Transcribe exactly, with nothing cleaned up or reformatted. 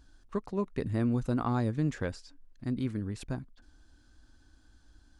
Brooke looked at him with an eye of interest and even respect.